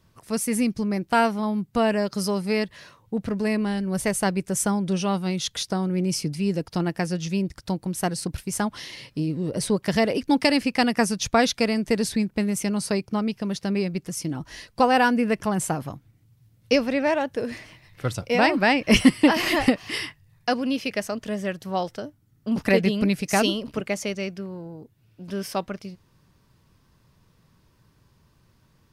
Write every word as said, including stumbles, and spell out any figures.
que vocês implementavam para resolver o problema no acesso à habitação dos jovens que estão no início de vida, que estão na casa dos vinte, que estão a começar a sua profissão e a sua carreira e que não querem ficar na casa dos pais, querem ter a sua independência não só económica, mas também habitacional. Qual era a medida que lançavam? Eu primeiro ou tu? Força. Eu? Bem, bem. A bonificação, trazer de volta um o crédito bonificado? Sim, porque essa ideia do, de só partir